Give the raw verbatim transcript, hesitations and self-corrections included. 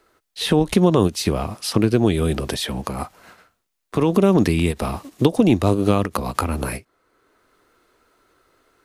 小規模なうちはそれでも良いのでしょうが、プログラムで言えばどこにバグがあるかわからない。